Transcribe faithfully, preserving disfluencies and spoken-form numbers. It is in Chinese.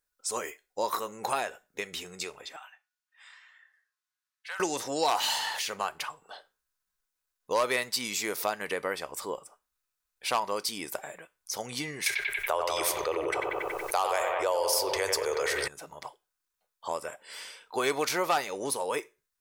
所以我很快的便平静了下来。这路途啊是漫长的，我便继续翻着这本小册子，上头记载着从阴市到地府的路程大概要四天左右的时间才能到。好在鬼不吃饭也无所谓，